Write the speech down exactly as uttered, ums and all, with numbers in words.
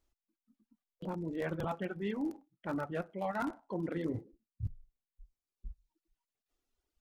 La muller de la perdiu tan aviat plora com riu.